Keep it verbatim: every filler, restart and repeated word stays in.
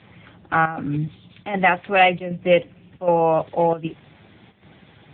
Um, and that's what I just did for all the